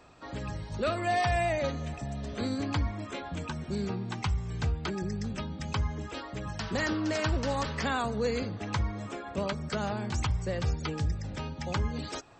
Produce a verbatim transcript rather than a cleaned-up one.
Glory. Mm, mm, mm. Men may walk away, but God's testing.